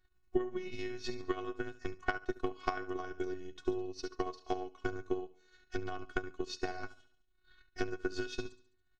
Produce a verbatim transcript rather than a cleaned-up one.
Were we using relevant and practical high-reliability tools across all clinical and non-clinical staff? And the physicians